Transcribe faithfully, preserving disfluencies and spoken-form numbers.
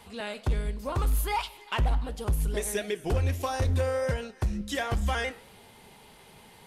Like you're in what I say, I got my just learn. Me say me bonafide girl, can't find